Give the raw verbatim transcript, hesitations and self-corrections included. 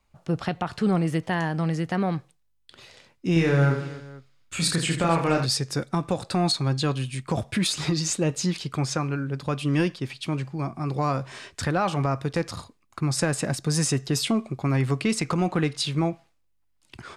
à peu près partout dans les États, dans les États membres. Et euh, puisque tu parles voilà, de cette importance, on va dire, du, du corpus législatif qui concerne le, le droit du numérique, qui est effectivement du coup un, un droit très large, on va peut-être commencer à, à se poser cette question qu'on, qu'on a évoquée, c'est comment collectivement